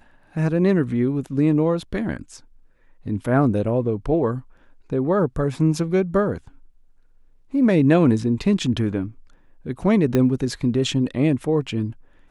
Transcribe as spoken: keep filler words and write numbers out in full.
had an interview with Leonora's parents, and found that although poor, they were persons of good birth. He made known his intention to them, acquainted them with his condition and fortune,